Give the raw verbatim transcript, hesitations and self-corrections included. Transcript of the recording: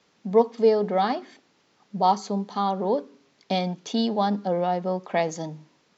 Brookvale Drive Bah Soon Pah Road and T one Arrival Crescent